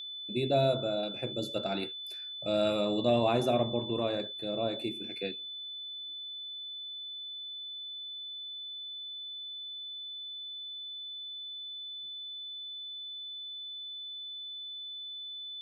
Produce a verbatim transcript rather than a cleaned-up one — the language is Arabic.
جديدة ب- بحب أثبت عليها. آه، وده وعايز أعرف برضو رأيك رأيك إيه في الحكاية دي؟